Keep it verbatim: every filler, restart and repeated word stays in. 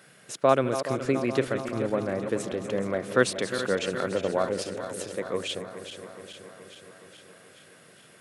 This bottom was completely different from the one I had visited during my first excursion under the waters of the Pacific Ocean.